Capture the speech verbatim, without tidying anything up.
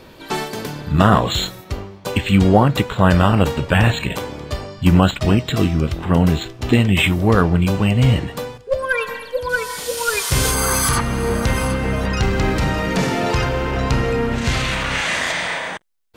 Mouse, if you want to climb out of the basket, you must wait till you have grown as thin as you were when you went in.